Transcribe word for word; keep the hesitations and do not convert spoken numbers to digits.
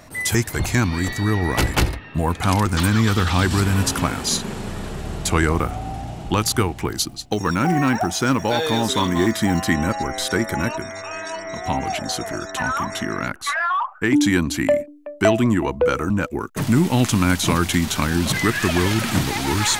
Take the Camry Thrill Ride. More power than any other hybrid in its class. Toyota. Let's go places. Over ninety-nine percent of all calls on the A T and T network stay connected. Apologies if you're talking to your ex. A T and T. Building you a better network. New Ultimax R T tires grip the road in the worst